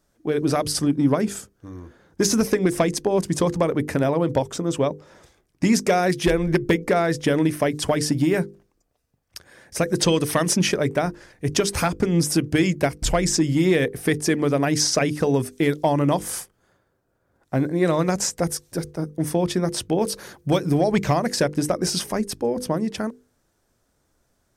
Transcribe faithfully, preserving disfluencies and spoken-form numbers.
where it was absolutely rife. Mm. This is the thing with fight sports. We talked about it with Canelo in boxing as well. These guys, generally, the big guys, generally fight twice a year. It's like the Tour de France and shit like that. It just happens to be that twice a year it fits in with a nice cycle of it on and off. And, you know, and that's, that's that, that, unfortunately, that's sports. What, what we can't accept is that this is fight sports, man, you can't.